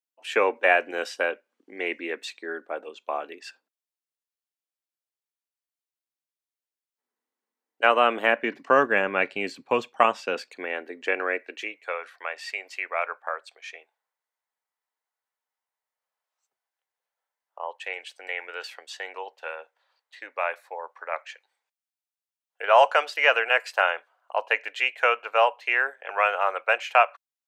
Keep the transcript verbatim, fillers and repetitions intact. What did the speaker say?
show badness that may be obscured by those bodies. Now that I'm happy with the program, I can use the post-process command to generate the G-code for my C N C router parts machine. I'll change the name of this from single to two by four production. It all comes together next time. I'll take the G-code developed here and run it on a benchtop